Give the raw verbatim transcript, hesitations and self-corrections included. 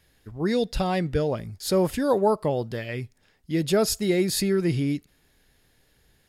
Real-time billing. So if you're at work all day, you adjust the A C or the heat,